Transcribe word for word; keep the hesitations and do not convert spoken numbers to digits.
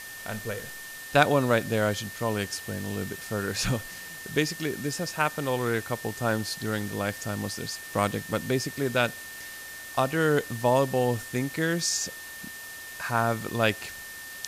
and player. That one right there I should probably explain a little bit further. So basically this has happened already a couple times during the lifetime of this project, but basically that other volleyball thinkers have like